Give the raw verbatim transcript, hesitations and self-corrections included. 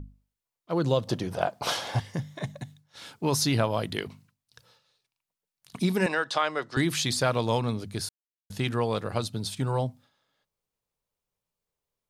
I would love to do that. We'll see how I do. Even in her time of grief, she sat alone in the cathedral at her husband's funeral.